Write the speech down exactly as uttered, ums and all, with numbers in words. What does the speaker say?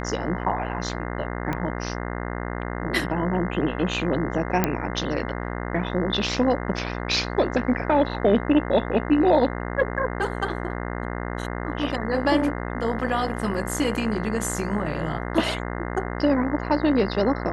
检讨呀什么的，然后嗯，然后让主人说你在干嘛之类的，然后我就说我说是我在看《红楼梦》。我感觉班主任都不知道怎么界定你这个行为了。对，然后他就也觉得很